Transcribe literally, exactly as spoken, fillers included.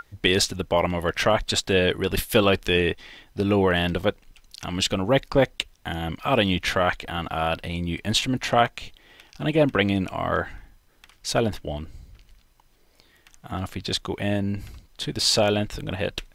base to the bottom of our track just to really fill out the, the lower end of it. I'm just going to right click, um, add a new track and add a new instrument track, and again bring in our Sylenth one. And if we just go in to the Sylenth, I'm going to hit